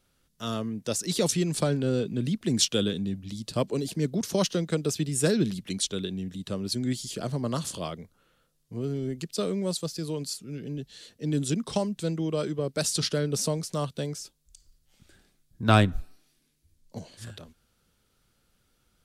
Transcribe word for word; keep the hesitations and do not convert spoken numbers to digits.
ähm, dass ich auf jeden Fall eine, eine Lieblingsstelle in dem Lied habe und ich mir gut vorstellen könnte, dass wir dieselbe Lieblingsstelle in dem Lied haben. Deswegen will ich einfach mal nachfragen. Gibt es da irgendwas, was dir so ins, in, in den Sinn kommt, wenn du da über beste Stellen des Songs nachdenkst? Nein. Oh, verdammt.